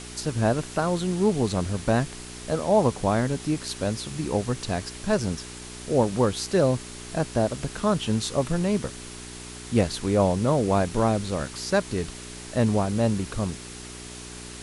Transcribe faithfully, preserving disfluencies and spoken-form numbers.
must have had a thousand rubles on her back, and all acquired at the expense of the overtaxed peasant, or worse still, at that of the conscience of her neighbor. Yes, we all know why bribes are accepted, and why men become